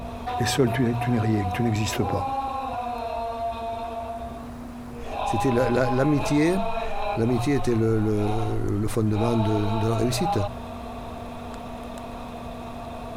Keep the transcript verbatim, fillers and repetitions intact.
Et seul, tu, tu n'es rien, tu n'existes pas. C'était la, la, l'amitié, l'amitié était le, le, le fondement de, de la réussite.